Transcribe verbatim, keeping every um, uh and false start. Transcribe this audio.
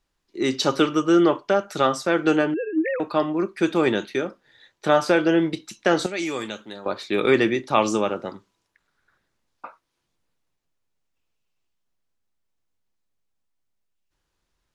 Eee, çatırdadığı nokta transfer dönemlerinde Okan Buruk kötü oynatıyor. Transfer dönemi bittikten sonra iyi oynatmaya başlıyor. Öyle bir tarzı var adamın.